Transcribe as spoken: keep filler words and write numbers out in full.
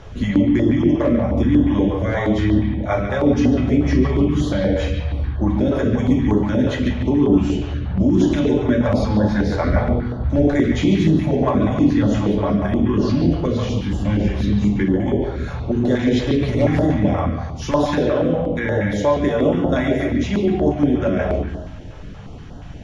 que o período para matrícula vai de até o dia vinte e oito do sete. Portanto, é muito importante que todos busquem a documentação necessária, concretizem e formalizem as suas matrículas junto com as instituições de ensino superior, porque a gente tem que reafirmar, só serão, é, só terão a efetiva oportunidade